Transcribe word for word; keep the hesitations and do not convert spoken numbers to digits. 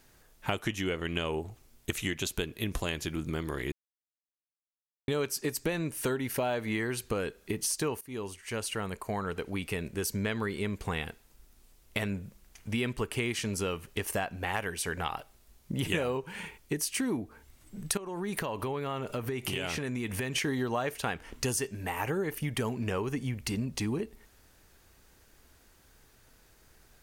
how could you ever know if you're just been implanted with memories? You know, it's it's been thirty-five years, but it still feels just around the corner that we can, this memory implant and the implications of if that matters or not. You yeah. know, it's true. Total Recall, going on a vacation yeah. in the adventure of your lifetime. Does it matter if you don't know that you didn't do it?